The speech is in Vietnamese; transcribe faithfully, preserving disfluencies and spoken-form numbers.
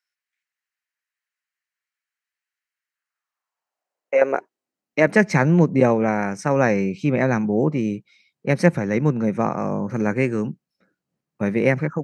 Em ạ, em chắc chắn một điều là sau này khi mà em làm bố thì em sẽ phải lấy một người vợ thật là ghê gớm, bởi vì em sẽ không